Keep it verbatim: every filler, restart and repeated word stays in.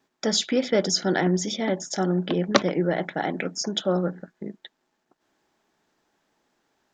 Das Spielfeld ist von einem Sicherheitszaun umgeben, der über etwa ein Dutzend Tore verfügt.